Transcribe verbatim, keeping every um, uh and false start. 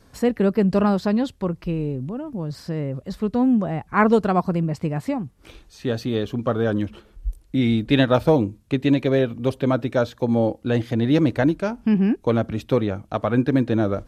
hacer, creo que en torno a dos años, porque, bueno, pues eh, es fruto de un eh, arduo trabajo de investigación. Sí, así es, un par de años. Y tienes razón, ¿qué tiene que ver dos temáticas como la ingeniería mecánica uh-huh. con la prehistoria? Aparentemente nada.